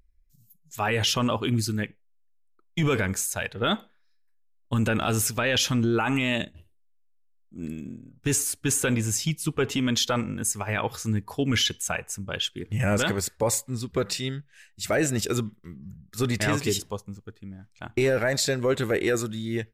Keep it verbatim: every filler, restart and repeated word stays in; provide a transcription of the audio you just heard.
war ja schon auch irgendwie so eine Übergangszeit, oder? Und dann, also es war ja schon lange, bis, bis dann dieses Heat-Superteam entstanden ist, war ja auch so eine komische Zeit zum Beispiel. Ja, oder? Es gab das Boston-Superteam. Ich weiß nicht, also so die These, ja, okay, die ich das Boston-Superteam, ja, klar. eher reinstellen wollte, war eher so die